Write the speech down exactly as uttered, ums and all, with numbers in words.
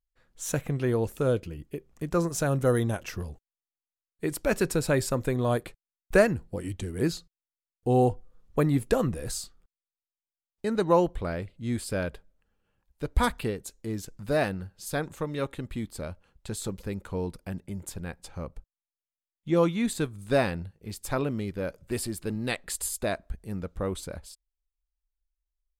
secondly or thirdly, it, it doesn't sound very natural. It's better to say something like, then what you do is, or when you've done this. In the role play, you said, the packet is then sent from your computer to something called an internet hub. Your use of then is telling me that this is the next step in the process.